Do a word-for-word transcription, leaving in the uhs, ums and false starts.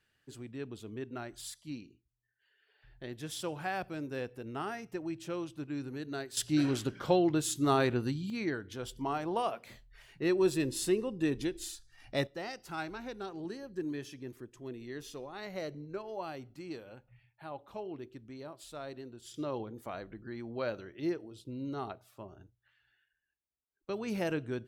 we did was a midnight ski. And it just so happened that the night that we chose to do the midnight ski was the coldest night of the year. Just my luck. It was in single digits. At that time, I had not lived in Michigan for twenty years, so I had no idea how cold it could be outside in the snow in five degree weather. It was not fun. But we had a good